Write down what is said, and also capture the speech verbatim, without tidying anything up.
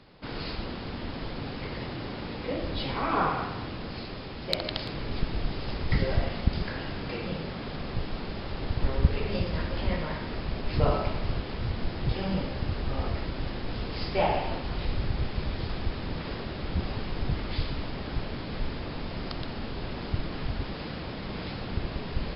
Good job. Sit. Good. Good. Good. Now look at me, not the camera. Look. Kill me. Look. Stay.